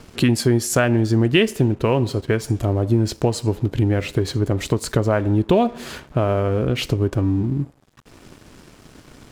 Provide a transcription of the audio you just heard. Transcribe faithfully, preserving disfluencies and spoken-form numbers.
какими-нибудь своими социальными взаимодействиями, то, ну, соответственно, там один из способов, например, что если вы там что-то сказали не то, что вы там